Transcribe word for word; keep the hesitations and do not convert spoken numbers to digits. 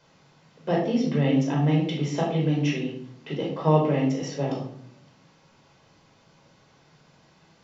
But these brands are meant to be supplementary to their core brands as well.